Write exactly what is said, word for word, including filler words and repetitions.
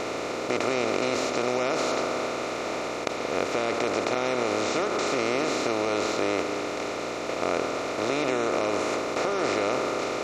between east and west. In fact, at the time of Xerxes, who was the uh, leader of Persia,